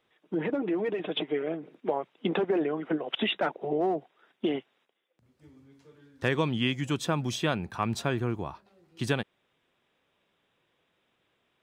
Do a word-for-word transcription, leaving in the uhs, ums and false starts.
해당 내용에 대해서 지금 뭐 인터뷰할 내용이 별로 없으시다고. 예. 대검 예규조차 무시한 감찰 결과 기자는